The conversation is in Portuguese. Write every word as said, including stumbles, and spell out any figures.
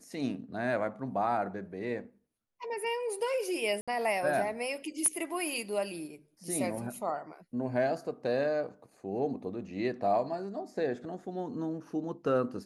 sim, né? Vai para um bar, beber. É, mas é uns dois dias, né, Léo? Já é É, meio que distribuído ali, de sim, no, certa re- forma. no resto até fumo todo dia e tal, mas não sei, acho que não fumo, não fumo tanto.